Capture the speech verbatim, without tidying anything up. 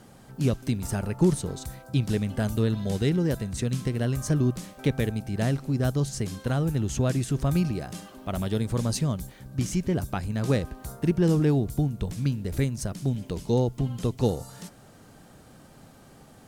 y optimizar recursos, implementando el modelo de atención integral en salud que permitirá el cuidado centrado en el usuario y su familia. Para mayor información, visite la página web doble u doble u doble u punto mindefensa punto go punto co.